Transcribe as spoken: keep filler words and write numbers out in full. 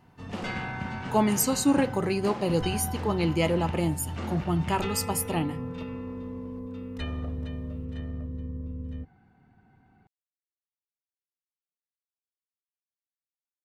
Comenzó su recorrido periodístico en el diario La Prensa, con Juan Carlos Pastrana.